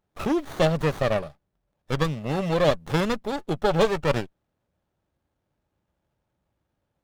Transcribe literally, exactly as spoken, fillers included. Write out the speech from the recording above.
ଖୁବ୍ ସହଜ ସରଳ ଏବଂ ମୁଁ ମୋର ଅଧ୍ୟୟନକୁ ଉପଭୋଗ କରେ।